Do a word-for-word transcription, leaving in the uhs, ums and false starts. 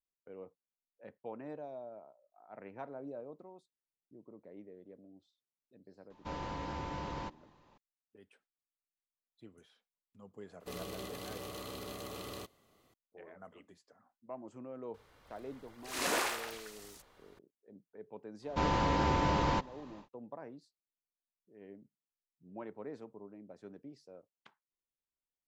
pero exponer a, a arriesgar la vida de otros, yo creo que ahí deberíamos empezar a tener. De hecho, sí, pues no puedes arriesgar la vida de nadie por eh, una protesta. Vamos, uno de los talentos más eh, eh, potenciales, uno, Tom Price, eh, muere por eso, por una invasión de pista.